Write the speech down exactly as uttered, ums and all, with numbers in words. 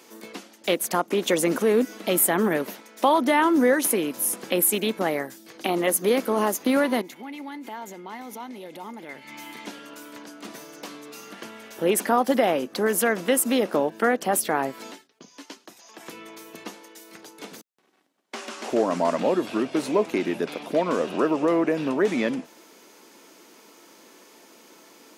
Its top features include a sunroof, fold-down rear seats, a C D player, and this vehicle has fewer than twenty-one thousand miles on the odometer. Please call today to reserve this vehicle for a test drive. Quorum Automotive Group is located at the corner of River Road and Meridian